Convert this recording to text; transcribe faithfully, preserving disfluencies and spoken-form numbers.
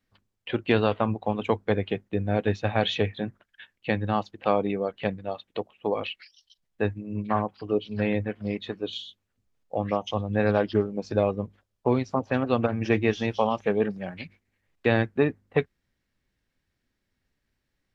Türkiye zaten bu konuda çok bereketli. Neredeyse her şehrin kendine has bir tarihi var, kendine has bir dokusu var. İşte ne yapılır, ne yenir, ne içilir. Ondan sonra nereler görülmesi lazım. O insan sevmez ama ben müze gezmeyi falan severim yani. Genellikle tek